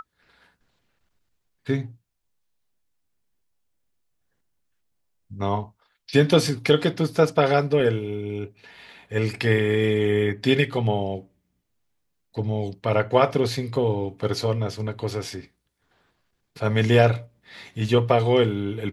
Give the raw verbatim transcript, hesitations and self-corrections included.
Sí, no. Siento, sí, creo que tú estás pagando el, el que tiene como, como para cuatro o cinco personas, una cosa así, familiar. Y yo pago el, el